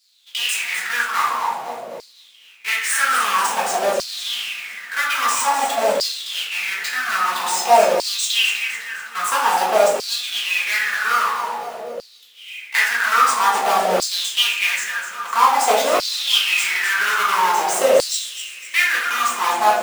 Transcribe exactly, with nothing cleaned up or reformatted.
Conversation.